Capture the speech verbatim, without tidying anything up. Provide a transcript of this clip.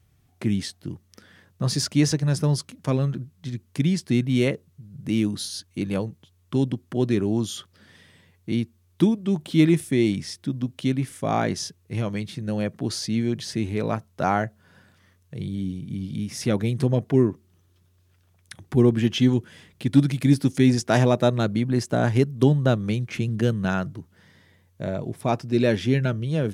Cristo. Não se esqueça que nós estamos falando de Cristo, Ele é Deus, Ele é o Todo-Poderoso. E tudo o que Ele fez, tudo o que Ele faz, realmente não é possível de se relatar. E, e, e se alguém toma por, por objetivo que tudo que Cristo fez está relatado na Bíblia, está redondamente enganado. Uh, o fato dele agir na minha